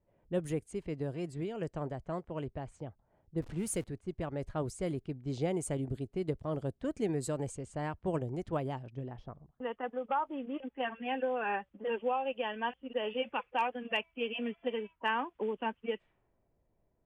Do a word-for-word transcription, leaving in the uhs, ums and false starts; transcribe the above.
L'objectif est de réduire le temps d'attente pour les patients. De plus, cet outil permettra aussi à l'équipe d'hygiène et salubrité de prendre toutes les mesures nécessaires pour le nettoyage de la chambre. Le tableau de bord des lits nous permet là, de voir également si l'usager est porteur d'une bactérie multirésistante aux antibiotiques.